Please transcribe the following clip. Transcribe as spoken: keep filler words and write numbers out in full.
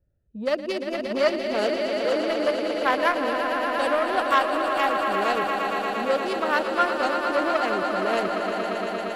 यज्ञ जे भेल छल ओहिमे यज्ञशालामे करोड़ों आदमी आयल छलथि। योगी महात्मा सब सेहो आयल छलथि।